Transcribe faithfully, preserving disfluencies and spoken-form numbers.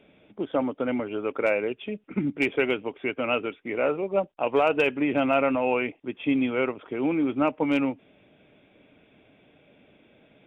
Samo to ne može do kraja reći, prije svega zbog svjetonazorskih razloga, a vlada je bliža naravno ovoj većini u Europskoj uniji uz napomenu